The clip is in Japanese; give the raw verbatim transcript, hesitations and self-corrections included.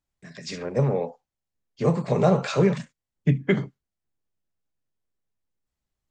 なんか自分でもよくこんなの買うよっていう